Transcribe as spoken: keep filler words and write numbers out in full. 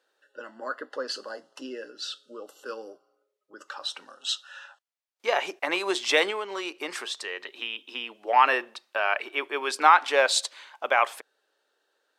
then a marketplace of ideas will fill with customers. Yeah, he, and he was genuinely interested. He he wanted, uh, it, it was not just about